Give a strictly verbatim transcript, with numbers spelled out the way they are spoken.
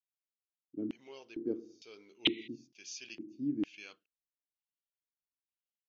La mémoire des personnes autistes est sélective et fait appel